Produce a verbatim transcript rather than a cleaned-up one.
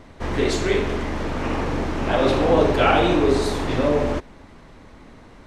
pastry. I was more a guy who was, you know,